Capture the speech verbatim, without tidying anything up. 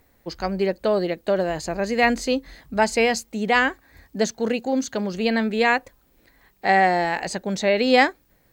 buscar un director o directora de la residència va ser estirar dels currículums que ens havien enviat eh, a la conselleria